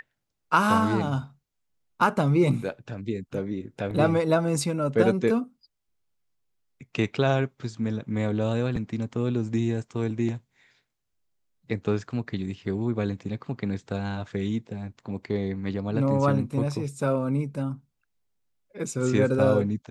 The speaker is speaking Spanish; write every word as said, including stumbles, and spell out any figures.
También, Ah, ah, también. ta- también, también, La, también. me- la mencionó Pero te, tanto. que claro, pues me, la- me hablaba de Valentina todos los días, todo el día. Entonces como que yo dije, uy, Valentina como que no está feíta, como que me llama la No, atención un Valentina sí poco. está bonita. Eso es Sí estaba verdad. bonita.